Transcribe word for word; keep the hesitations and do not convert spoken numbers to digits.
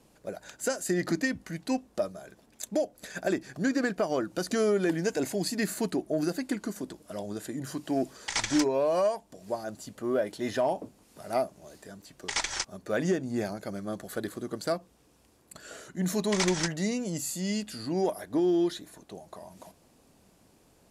Voilà, ça c'est les côtés plutôt pas mal. Bon, allez, mieux que des belles paroles, parce que les lunettes, elles font aussi des photos. On vous a fait quelques photos. Alors, on vous a fait une photo dehors, pour voir un petit peu avec les gens. Voilà, on était un petit peu, un peu alien hier, hein, quand même, hein, pour faire des photos comme ça. Une photo de nos buildings, ici, toujours à gauche, et photo encore, encore